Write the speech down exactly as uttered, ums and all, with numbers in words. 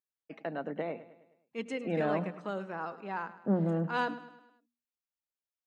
another day. It didn't feel know? like a closeout. Yeah. Mm-hmm. Um,